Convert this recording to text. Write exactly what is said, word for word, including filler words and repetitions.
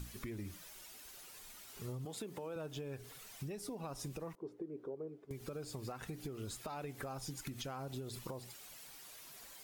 pili. Musím povedať, že nesúhlasím trošku s tými komentmi, ktoré som zachytil, že starý klasický Chargers proste